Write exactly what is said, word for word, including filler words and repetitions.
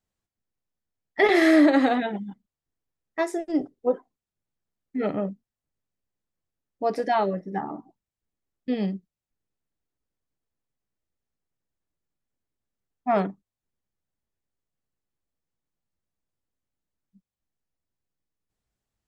它是我，嗯嗯，我知道，我知道，嗯嗯